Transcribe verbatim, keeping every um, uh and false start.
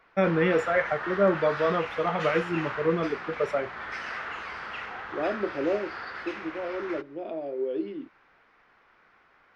إن هي سايحة كده، وبابقى أنا بصراحة باعِز المكرونة اللي بتبقى سايحة. يا عم خلاص، سيبني بقى أقول لك بقى وعيش.